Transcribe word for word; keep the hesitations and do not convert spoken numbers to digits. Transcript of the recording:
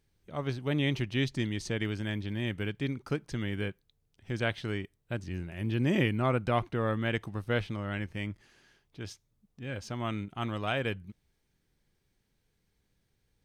Obviously, when you introduced him, you said he was an engineer, but it didn't click to me that he was actually, that's, he's an engineer, not a doctor or a medical professional or anything. Just, yeah, someone unrelated.